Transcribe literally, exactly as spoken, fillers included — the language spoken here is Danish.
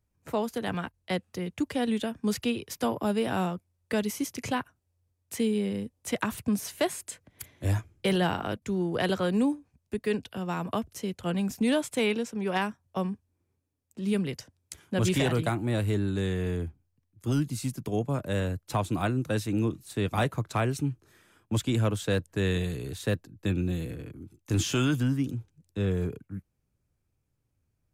forestiller jeg mig, at øh, du, kære lytter, måske står og er ved at gøre det sidste klar til, til aftens fest. Ja. Eller du allerede nu begyndt at varme op til dronningens nytårstale, som jo er om lige om lidt, når måske vi er, er du i gang med at hælde, øh, vride de sidste dråber af Thousand Island-dressingen ud til rejekokteilsen. Måske har du sat, øh, sat den, øh, den søde hvidvin øh,